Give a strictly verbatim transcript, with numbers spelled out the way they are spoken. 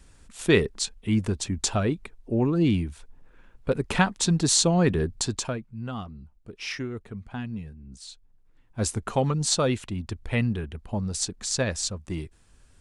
fit either to take or leave, but the captain decided to take none but sure companions, as the common safety depended upon the success of the